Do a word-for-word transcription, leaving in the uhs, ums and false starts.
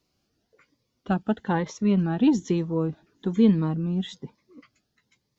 Tāpat kā es vienmēr izdzīvoju, tu vienmēr mirsti.